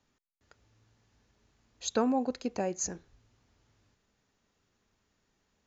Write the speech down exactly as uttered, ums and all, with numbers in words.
что могут китайцы